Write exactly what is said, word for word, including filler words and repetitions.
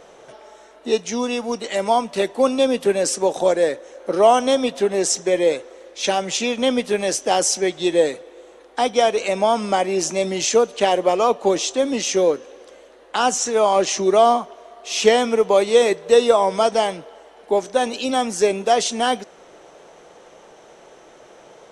یه جوری بود امام تکون نمیتونست بخوره، راه نمیتونست بره، شمشیر نمیتونست دست بگیره. اگر امام مریض نمیشد کربلا کشته میشد. عصر عاشورا شمر با یه عده‌ای آمدن گفتن اینم زندش نگذار.